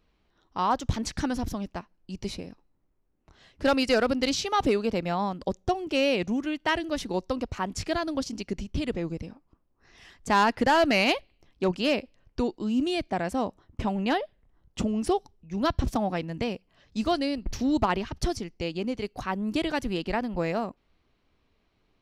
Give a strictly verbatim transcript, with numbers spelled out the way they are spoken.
아주 반칙하면서 합성했다. 이 뜻이에요. 그럼 이제 여러분들이 쉼마 배우게 되면 어떤 게 룰을 따른 것이고 어떤 게 반칙을 하는 것인지 그 디테일을 배우게 돼요. 자, 그 다음에 여기에 또 의미에 따라서 병렬, 종속, 융합 합성어가 있는데 이거는 두 말이 합쳐질 때 얘네들의 관계를 가지고 얘기를 하는 거예요.